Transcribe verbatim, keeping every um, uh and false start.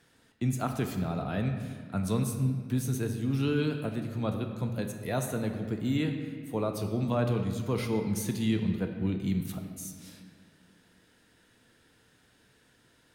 ins Achtelfinale ein. Ansonsten Business as usual. Atletico Madrid kommt als Erster in der Gruppe E, vor Lazio Rom weiter und die Superschurken City und Red Bull ebenfalls.